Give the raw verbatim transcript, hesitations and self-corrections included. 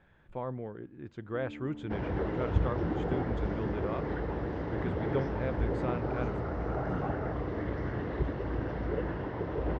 Far more, it's a grassroots initiative. We try to start with the students and build it up because we don't have the kind of